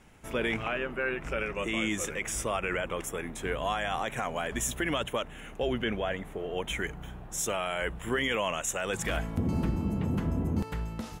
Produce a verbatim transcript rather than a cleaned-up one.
Sledding. I am very excited about He's dog excited about dog sledding too. I uh, I can't wait. This is pretty much what, what we've been waiting for all trip. So bring it on, I say. Let's go.